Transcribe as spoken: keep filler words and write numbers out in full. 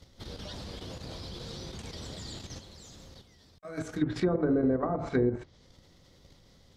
La descripción del elevarse